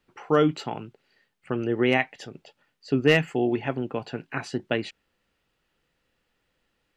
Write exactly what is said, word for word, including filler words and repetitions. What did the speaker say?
proton from the reactant. So therefore we haven't got an acid-base.